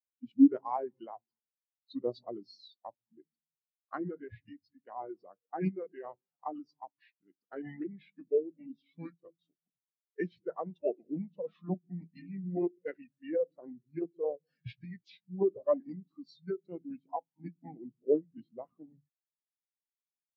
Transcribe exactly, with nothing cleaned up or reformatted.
Ich wurde aalglatt, sodass alles abglitt. Einer, der stets egal sagt, einer, der alles abstritt, ein menschgewordenes Schulterzucken. Echte Antwort runterschlucken, eh nur peripher tangierter, stets stur daran interessierter, durch Abnicken und freundlich Lachen.